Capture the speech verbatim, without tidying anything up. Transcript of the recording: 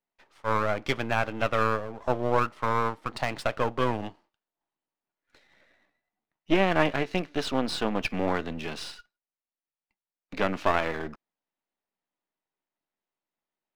for uh, giving that another award for, for tanks that go boom. Yeah, and I, I think this one's so much more than just gunfire.